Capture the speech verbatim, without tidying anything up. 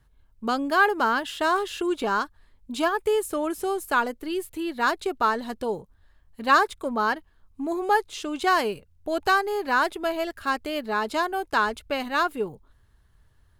બંગાળમાં શાહ શુજા, જ્યાં તે સોળસો સાડત્રીસથી રાજ્યપાલ હતો, રાજકુમાર મુહમ્મદ શુજાએ પોતાને રાજમહેલ ખાતે રાજાનો તાજ પહેરાવ્યો.